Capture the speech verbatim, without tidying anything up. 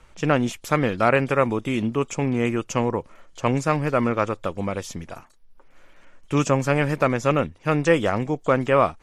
지난 이십삼일 나렌드라 모디 인도 총리의 요청으로 정상회담을 가졌다고 말했습니다. 두 정상의 회담에서는 현재 양국 관계와